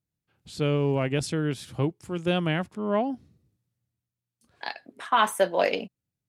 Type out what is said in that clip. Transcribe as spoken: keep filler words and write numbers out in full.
So I guess there's hope for them after all? Uh, possibly.